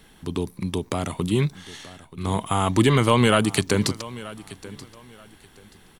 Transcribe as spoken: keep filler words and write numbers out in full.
do, do pár hodín. No a budeme veľmi radi, keď tento